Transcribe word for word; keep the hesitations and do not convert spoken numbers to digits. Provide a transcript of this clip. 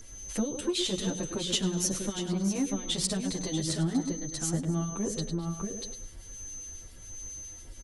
Thought we should have a good chance of finding you just after dinner time, said Margaret.